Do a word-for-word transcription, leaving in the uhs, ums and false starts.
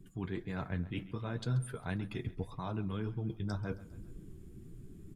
Damit wurde er ein Wegbereiter für einige epochale Neuerungen innerhalb